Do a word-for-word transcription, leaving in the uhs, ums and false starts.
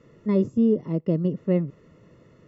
I see I can make friend